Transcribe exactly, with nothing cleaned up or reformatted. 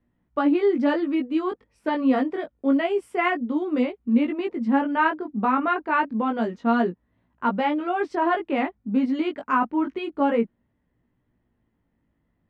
पहिल जलविद्युत संयंत्र उन्नैस सए दू मे निर्मित झरनाक बामा कात बनल छल आ बैंगलोर शहरकेँ बिजलीक आपूर्ति करैत।